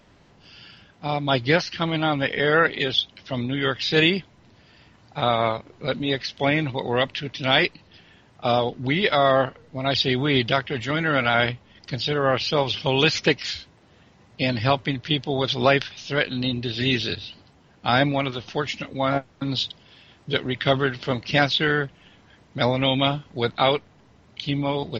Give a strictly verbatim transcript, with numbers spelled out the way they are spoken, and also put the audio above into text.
Uh, my guest coming on the air is from New York City. Uh, let me explain what we're up to tonight. Uh, we are, when I say we, Doctor Joyner and I consider ourselves holistics in helping people with life-threatening diseases. I'm one of the fortunate ones that recovered from cancer, melanoma, without chemo,